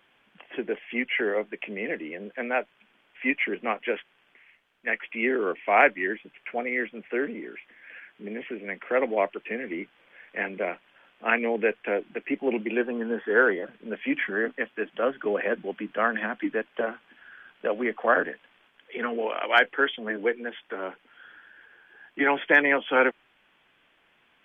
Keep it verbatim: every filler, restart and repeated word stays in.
to the future of the community. And, and that future is not just next year or five years, it's twenty years and thirty years. I mean, this is an incredible opportunity. And uh, I know that uh, the people that will be living in this area in the future, if this does go ahead, will be darn happy that uh, that we acquired it. You know, I personally witnessed, uh, you know, standing outside of